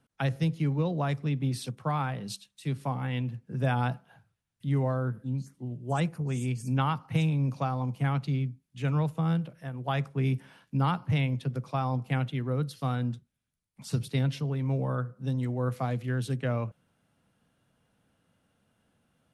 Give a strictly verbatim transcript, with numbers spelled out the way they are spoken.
I think you will likely be surprised to find that you are likely not paying Clallam County General Fund and likely not paying to the Clallam County Roads Fund substantially more than you were five years ago.